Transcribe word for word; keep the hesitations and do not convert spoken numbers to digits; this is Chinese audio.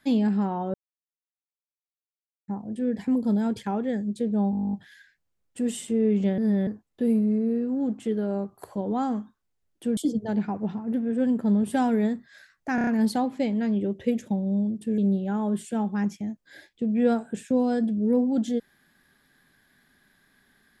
也好，好，就是他们可能要调整这种，就是人对于物质的渴望，就是事情到底好不好？就比如说你可能需要人大量消费，那你就推崇就是你要需要花钱，就比如说，就比如说物质。